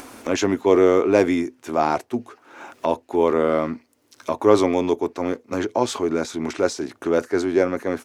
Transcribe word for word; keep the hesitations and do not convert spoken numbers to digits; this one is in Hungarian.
És amikor Levit vártuk, akkor, akkor azon gondolkodtam, hogy na és az, hogy lesz, hogy most lesz egy következő gyermekem,